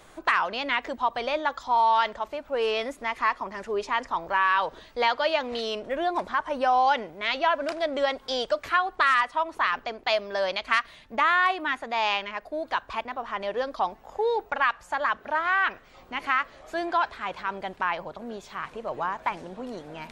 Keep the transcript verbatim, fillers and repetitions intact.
เต๋าเนี่ยนะคือพอไปเล่นละคร Coffee Prince นะคะของทาง True Vision ของเราแล้วก็ยังมีเรื่องของภาพยนตร์นะยอดมนุษย์เงินเดือนอีกก็เข้าตาช่องสามเต็มๆเลยนะคะได้มาแสดงนะคะคู่กับแพทณปภาในเรื่องของคู่ปรับสลับร่างนะคะซึ่งก็ถ่ายทำกันไปโอ้โหต้องมีฉากที่แบบว่าแต่งเป็นผู้หญิงไง